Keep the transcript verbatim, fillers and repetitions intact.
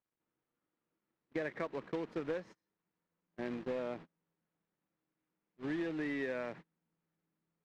get a couple of coats of this and uh, really uh,